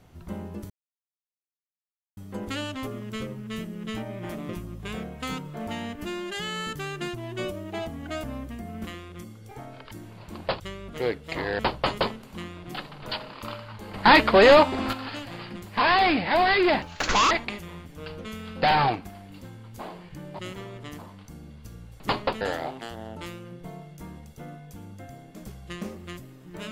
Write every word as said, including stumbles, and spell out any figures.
Good girl. Hi, Cleo. Hi, how are you? Back. Down. Girl.